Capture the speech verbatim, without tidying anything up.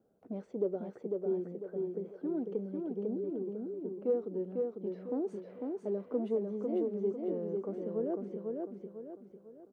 Merci d'avoir accepté cette présentation à Canal Académie, au cœur de l'Institut de France. Alors, comme je le disais, vous êtes cancérologue,